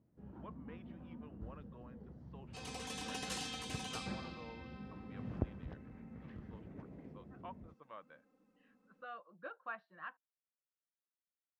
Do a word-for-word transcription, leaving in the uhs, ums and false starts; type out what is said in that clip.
What made you even want to go into social work? Like, not one of those, I'm going to be a millionaire into social work. So talk to us about that. So good question. I